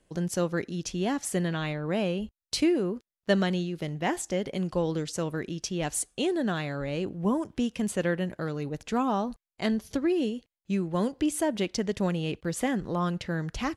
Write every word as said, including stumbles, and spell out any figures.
and silver E T Fs in an I R A. Two, the money you've invested in gold or silver E T Fs in an I R A won't be considered an early withdrawal. And three, you won't be subject to the twenty-eight percent long-term tax